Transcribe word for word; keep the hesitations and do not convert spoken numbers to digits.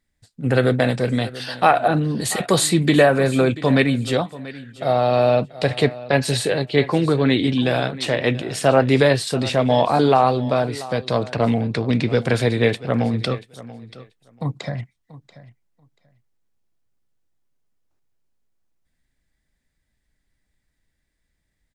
Andrebbe bene per me. Ah, ehm, se è possibile averlo il pomeriggio, eh, perché penso se- che comunque con il, cioè, è di- sarà diverso, diciamo, all'alba rispetto al tramonto, quindi puoi preferire il tramonto. Ok.